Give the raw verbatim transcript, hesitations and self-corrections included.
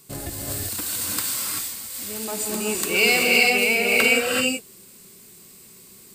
We must be very, very